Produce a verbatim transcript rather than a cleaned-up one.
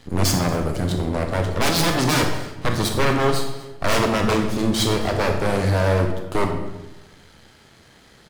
missing out on the potential of my project. But I just like this game. I like the scorables. I like my baby team shit. I thought they had good